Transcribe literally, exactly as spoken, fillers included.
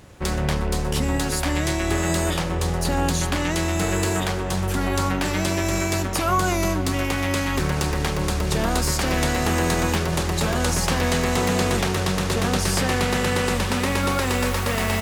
Kiss me, touch me, pray on me, don't leave me. Just stay, just stay, just stay.